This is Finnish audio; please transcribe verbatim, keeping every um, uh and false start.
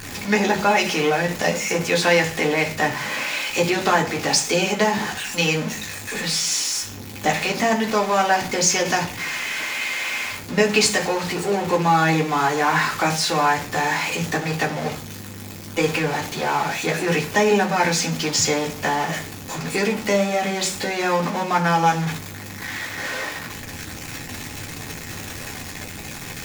Meillä kaikilla, että, että jos ajattelee, että, että jotain pitäisi tehdä, niin tärkeintä nyt on vaan lähteä sieltä mökistä kohti ulkomaailmaa ja katsoa, että, että mitä muut tekevät. Ja, ja yrittäjillä varsinkin se, että on yrittäjäjärjestöjä, on oman alan